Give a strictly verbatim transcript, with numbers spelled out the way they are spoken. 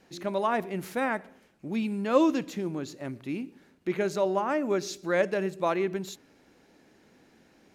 He's come alive. In fact, we know the tomb was empty because a lie was spread that his body had been